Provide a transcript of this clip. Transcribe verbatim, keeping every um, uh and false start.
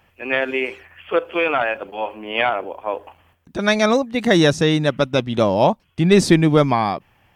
နည်းနည်းလေးဆွတ်သွင်းလာတဲ့သဘောမြင်ရတာပေါ့ဟုတ်တနိုင်ငံလုံးအပြစ်ခတ်ရစဲနဲ့ပတ်သက်ပြီးတော့ဒီနေ့ဆွေးနွေးပွဲမှာ